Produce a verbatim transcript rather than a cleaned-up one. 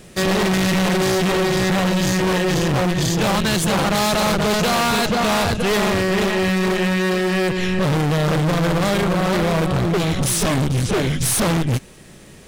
جان زهرا را کجا انداختی وای وای وای وای سانی سانی